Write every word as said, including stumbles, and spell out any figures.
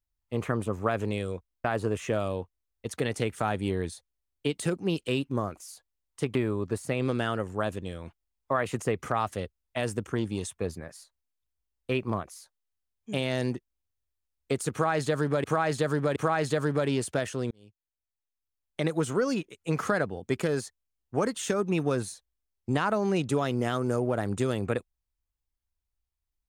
in terms of revenue, size of the show. It's going to take five years. It took me eight months to do the same amount of revenue, or I should say profit, as the previous business. Eight months. Mm-hmm. And it surprised everybody, surprised everybody, surprised everybody, especially me. And it was really incredible because what it showed me was not only do I now know what I'm doing, but it,